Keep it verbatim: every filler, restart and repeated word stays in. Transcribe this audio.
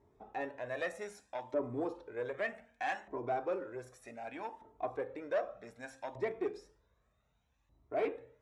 an analysis of the most relevant and probable risk scenario affecting the business objectives, right?